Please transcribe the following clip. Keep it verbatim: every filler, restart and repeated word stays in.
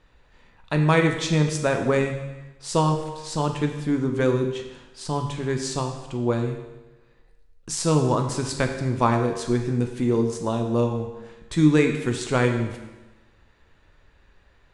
I might have chanced that way, soft sauntered through the village, sauntered a soft way. So unsuspecting violets within the fields lie low, too late for striving